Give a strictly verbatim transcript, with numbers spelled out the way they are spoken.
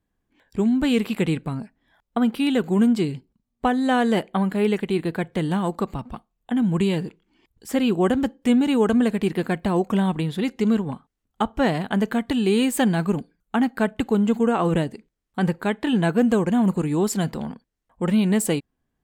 ரொம்ப இறுக்கி கட்டியிருப்பாங்க. அவன் கீழே குனிஞ்சு பல்லால் அவன் கையில் கட்டியிருக்க கட்டெல்லாம் அவுக்க பார்ப்பான். ஆனால் முடியாது. சரி, உடம்ப திமிரி உடம்புல கட்டியிருக்க கட்டை அவுக்கலாம் அப்படின்னு சொல்லி திமிருவான். அப்போ அந்த கட்டு லேசாக நகரும். ஆனால் கட்டு கொஞ்சம் கூட அவுறாது. அந்த கட்டில் நகர்ந்த உடனே அவனுக்கு ஒரு யோசனை தோணும். உடனே என்ன செய்